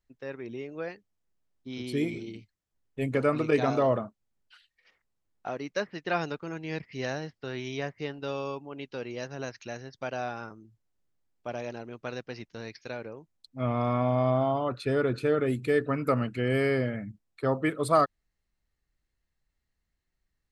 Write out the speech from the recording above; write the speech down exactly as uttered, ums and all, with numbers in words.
bilingüe Sí. y ¿Y en qué te andas dedicando complicado. ahora? Ahorita estoy trabajando con la universidad, estoy haciendo monitorías a las clases para, para ganarme un par de pesitos extra, bro. Ah, chévere, chévere. ¿Y qué? Cuéntame, ¿qué, qué opinas? O sea,